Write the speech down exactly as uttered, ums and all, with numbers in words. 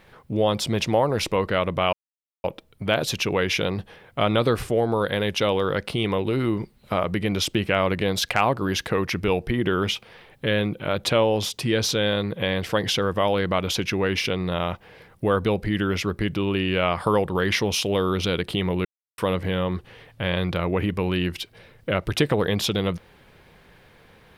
once Mitch Marner spoke out about that situation, another former N H L er, Akeem Aliu, uh, began to speak out against Calgary's coach, Bill Peters, and uh, tells T S N and Frank Seravalli about a situation uh, where Bill Peters repeatedly uh, hurled racial slurs at Akeem Aliu in front of him, and uh, what he believed a particular incident of